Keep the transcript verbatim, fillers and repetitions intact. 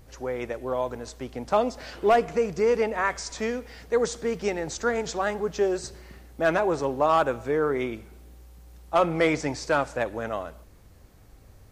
way that we're all going to speak in tongues like they did in Acts two. They were speaking in strange languages. Man, that was a lot of very amazing stuff that went on.